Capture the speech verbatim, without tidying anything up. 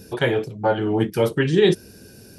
Ok, eu trabalho oito horas por dia,